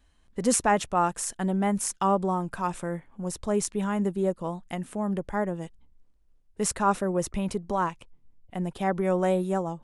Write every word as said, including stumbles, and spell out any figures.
The dispatch box, an immense oblong coffer, was placed behind the vehicle and formed a part of it. This coffer was painted black, and the cabriolet yellow.